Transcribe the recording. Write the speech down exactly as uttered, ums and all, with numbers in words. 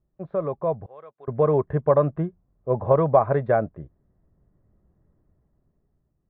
ଅଧିକାଂଶ ଲୋକ ଭୋର ପୂର୍ବରୁ ଉଠି ପଡ଼ନ୍ତି ଓ ଘରୁ ବାହାରି ଯାଆନ୍ତି।